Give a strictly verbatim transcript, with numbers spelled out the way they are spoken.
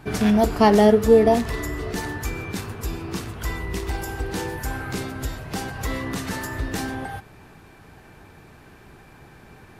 ఇంకా కలర్ కూడా